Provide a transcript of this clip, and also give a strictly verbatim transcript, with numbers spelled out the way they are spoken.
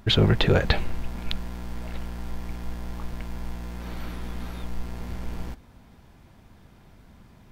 over to it.